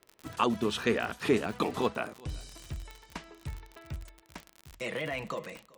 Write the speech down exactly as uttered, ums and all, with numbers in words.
Autos Gea, Gea con J. Herrera en COPE.